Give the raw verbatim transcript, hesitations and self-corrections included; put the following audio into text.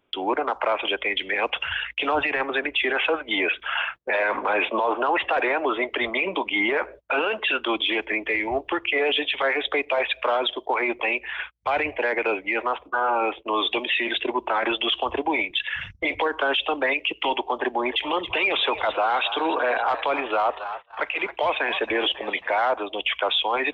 na praça de atendimento, que nós iremos emitir essas guias. É, mas nós não estaremos imprimindo guia antes do dia trinta e um, porque a gente vai respeitar esse prazo que o Correio tem para entrega das guias nas, nas, nos domicílios tributários dos contribuintes. É importante também que todo contribuinte mantenha o seu cadastro é, atualizado para que ele possa receber os comunicados, notificações e